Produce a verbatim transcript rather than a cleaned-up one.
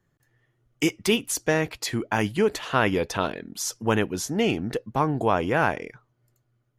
It dates back to Ayutthaya times, when it was named Bangwayai.